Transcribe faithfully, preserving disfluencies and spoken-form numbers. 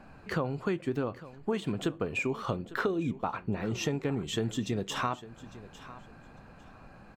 可能会觉得为什么这本书很刻意把男生跟女生之间的差